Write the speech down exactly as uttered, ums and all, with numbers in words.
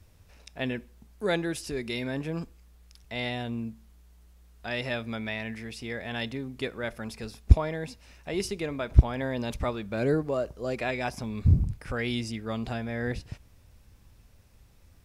and it renders to a game engine, and I have my managers here, and I do get reference because pointers, I used to get them by pointer, and that's probably better, but like I got some crazy runtime errors.